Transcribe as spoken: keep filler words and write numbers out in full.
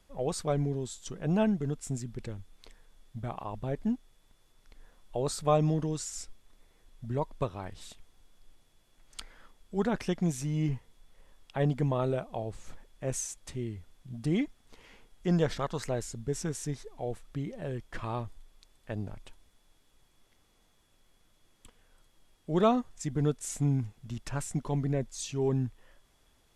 Auswahlmodus zu ändern, benutzen Sie bitte Bearbeiten, Auswahlmodus Blockbereich. Oder klicken Sie einige Male auf S T D in der Statusleiste, bis es sich auf B L K ändert. Oder Sie benutzen die Tastenkombination